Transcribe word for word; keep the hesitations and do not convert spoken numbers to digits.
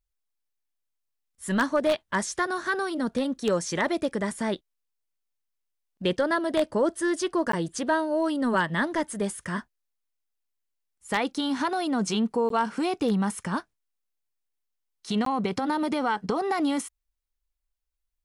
スマホで明日のハノイの天気を調べてください。ベトナムで交通事故が一番多いのは何月ですか？最近ハノイの人口は増えていますか？昨日ベトナムではどんなニュース